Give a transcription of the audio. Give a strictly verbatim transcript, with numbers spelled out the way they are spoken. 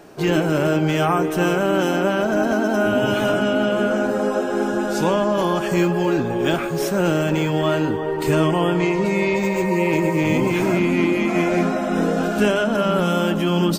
جامعتان صاحب الإحسان والكرم تاج